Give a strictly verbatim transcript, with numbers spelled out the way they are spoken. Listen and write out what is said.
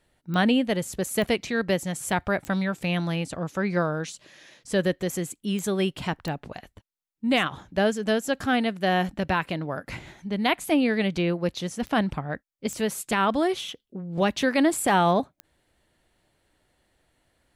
Money that is specific to your business, separate from your family's or for yours, so that this is easily kept up with. Now, those, those are kind of the, the back end work. The next thing you're going to do, which is the fun part, is to establish what you're going to sell